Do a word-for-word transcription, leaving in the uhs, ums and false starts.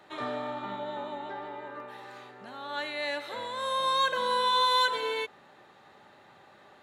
나의